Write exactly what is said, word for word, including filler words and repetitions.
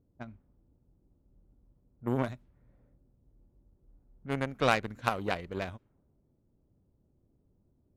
ยังรู้ไหมเรื่องนั้นกลายเป็นข่าวใหญ่ไปแล้ว